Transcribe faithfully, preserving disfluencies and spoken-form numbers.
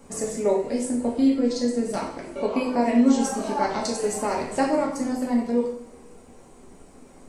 Se flocului sunt copiii cu exces de zahăr, copiii care nu justifică această stare. Zahărul acționează la nivelul